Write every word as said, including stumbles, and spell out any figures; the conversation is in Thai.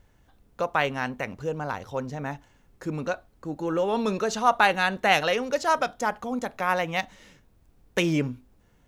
ก็ไปงานแต่งเพื่อนมาหลายคนใช่ไหมคือมึงก็กูกูรู้ว่ามึงก็ชอบไปงานแต่งอะไรมึงก็ชอบแบบจัดกองจัดการอะไรเงี้ยธีม